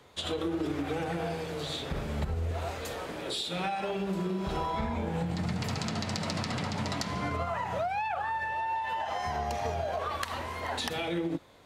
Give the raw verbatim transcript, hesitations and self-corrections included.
Stolen eyes, the side of the dawn. Tired